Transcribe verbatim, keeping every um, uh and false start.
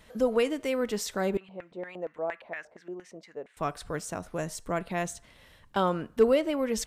The way that they were describing him during the broadcast, because we listened to the Fox Sports Southwest broadcast, um, the way they were describing